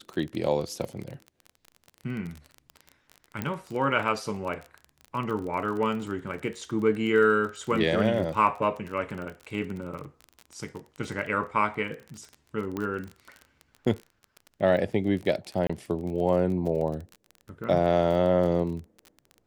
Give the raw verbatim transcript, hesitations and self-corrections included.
creepy, all this stuff in there. Hmm. I know Florida has some like underwater ones where you can like get scuba gear, swim yeah. through, and you can pop up and you're like in a cave in a. It's like a, there's like an air pocket. It's really weird. All right, I think we've got time for one more. Okay. Um,